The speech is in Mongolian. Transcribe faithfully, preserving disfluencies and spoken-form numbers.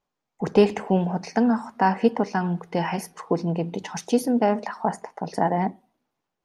Бүтээгдэхүүн худалдан авахдаа хэт улаан мөнгөтэй хальс бүрхүүлэн гэмтэж хорчижсэн байвал авахаас татгалзаарай.